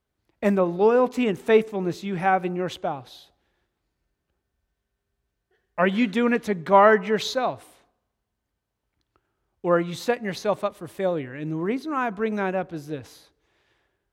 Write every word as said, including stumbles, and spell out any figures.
and the loyalty and faithfulness you have in your spouse? Are you doing it to guard yourself? Or are you setting yourself up for failure? And the reason why I bring that up is this.